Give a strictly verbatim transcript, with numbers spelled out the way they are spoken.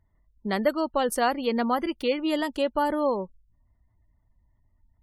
Nandagopal sir என்ன மாதிரி கேள்வியெல்லாம் கேட்பாரோ?